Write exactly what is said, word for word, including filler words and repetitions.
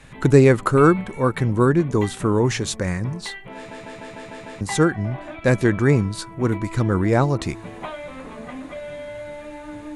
Could they have curbed or converted those ferocious bands? And certain that their dreams would have become a reality.